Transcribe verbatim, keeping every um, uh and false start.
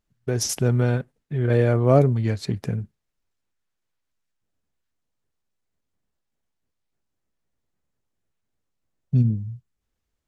besleme veya var mı gerçekten? Hmm.